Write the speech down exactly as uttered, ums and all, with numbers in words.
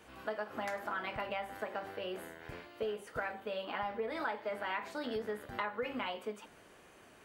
like a Clarisonic, I guess it's like a face face scrub thing, and I really like this. I actually use this every night to take